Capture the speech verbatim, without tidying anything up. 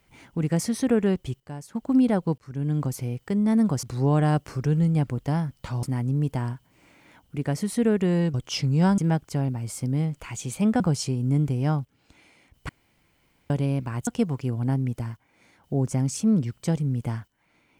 우리가 스스로를 빛과 소금이라고 부르는 것에 끝나는 것은 무엇라 부르느냐보다 더는 아닙니다. 우리가 스스로를 뭐 중요한 마지막절 말씀을 다시 생각한 것이 있는데요. 팔 절에 마지막에 보기 원합니다. 오 장 십육 절입니다.